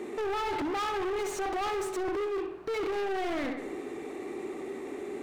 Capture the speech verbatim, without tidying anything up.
Like mine is supposed to be bigger!